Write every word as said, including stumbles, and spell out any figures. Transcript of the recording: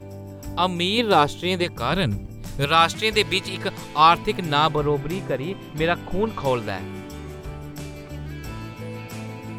अमीर राश्ट्रें दे कारण राश्ट्रें दे बिच्च इक आर्थिक नाबरोबरी करी मेरा खून खौलदा ऐ।